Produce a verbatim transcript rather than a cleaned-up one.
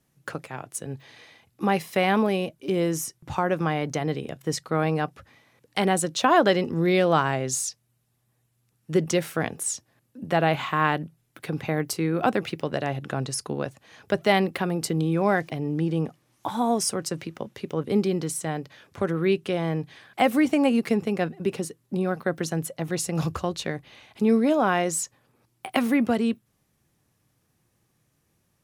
cookouts. And my family is part of my identity of this growing up. And as a child, I didn't realize the difference that I had compared to other people that I had gone to school with. But then coming to New York and meeting all sorts of people, people of Indian descent, Puerto Rican, everything that you can think of, because New York represents every single culture. And you realize everybody